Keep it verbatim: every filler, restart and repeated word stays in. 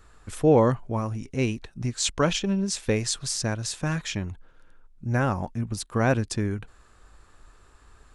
Before, while he ate, the expression in his face was satisfaction. Now it was gratitude.